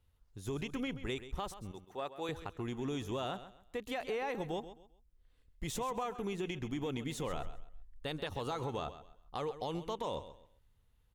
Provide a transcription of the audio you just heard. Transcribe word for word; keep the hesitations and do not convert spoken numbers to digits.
যদি তুমি ব্ৰেকফাষ্ট নোখোৱাকৈ সাঁতুৰিবলৈ যোৱা তেতিয়া এয়াই হ'ব। পিছৰবাৰ তুমি যদি ডুবিব নিবিচৰা তেন্তে সজাগ হ'বা আৰু অন্ততঃ